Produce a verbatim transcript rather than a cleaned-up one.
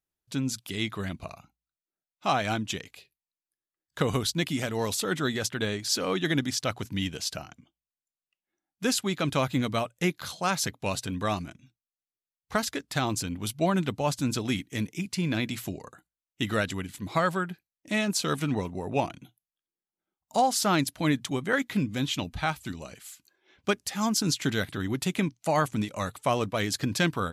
Justin's gay grandpa. Hi, I'm Jake. Co-host Nikki had oral surgery yesterday, so you're going to be stuck with me this time. This week I'm talking about a classic Boston Brahmin. Prescott Townsend was born into Boston's elite in eighteen ninety-four. He graduated from Harvard and served in World War One. All signs pointed to a very conventional path through life, but Townsend's trajectory would take him far from the arc followed by his contemporaries